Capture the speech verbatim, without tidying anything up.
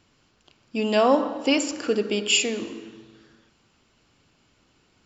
You know this could be true.